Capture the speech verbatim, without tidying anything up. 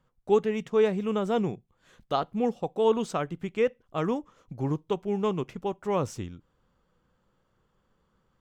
ক'ত এৰি থৈ আহিলোঁ নাজানো। তাত মোৰ সকলো চাৰ্টিফিকেট আৰু গুৰুত্বপূৰ্ণ নথি-পত্ৰ আছিল।